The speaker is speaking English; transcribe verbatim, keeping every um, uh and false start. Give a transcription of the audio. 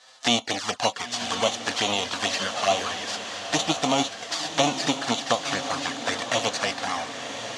deep into the pockets of the West Virginia Division of Highways. This was the most expensive construction project they'd ever taken on.